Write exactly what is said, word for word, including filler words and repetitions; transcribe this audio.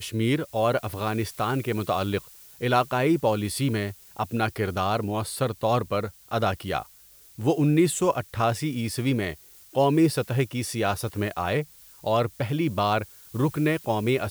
کشمیر اور افغانستان کے متعلق علاقائی پالیسی میں اپنا کردار مؤثر طور پر ادا کیا وہ انیس سو اٹھاسی عیسوی میں قومی سطح کی سیاست میں آئے اور پہلی بار رکن قومی